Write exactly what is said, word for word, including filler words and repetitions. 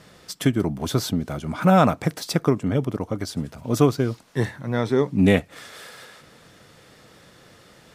스튜디오로 모셨습니다. 좀 하나하나 팩트 체크를 좀 해보도록 하겠습니다. 어서 오세요. 네, 안녕하세요. 네.